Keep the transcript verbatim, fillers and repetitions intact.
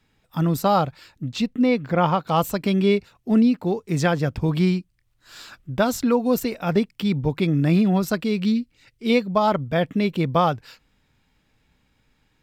अनुसार जितने ग्राहक आ सकेंगे उन्हीं को इजाजत होगी। दस लोगों से अधिक की बुकिंग नहीं हो सकेगी। एक बार बैठने के बाद